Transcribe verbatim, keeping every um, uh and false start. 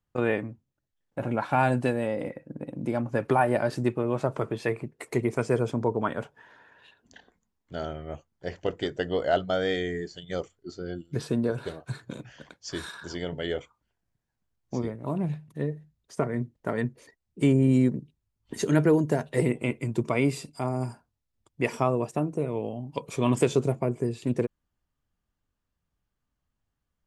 de, de relajarte, de, de, digamos, de playa, ese tipo de cosas, pues pensé que, que quizás eso es un poco mayor. No, no, no. Es porque tengo alma de señor. Ese es el, De el señor. tema. Sí, de señor mayor. Muy Sí. bien, bueno, eh, está bien, está bien. Y sí, una pregunta, eh, ¿en, en tu país has viajado bastante o, o si conoces otras partes interesantes?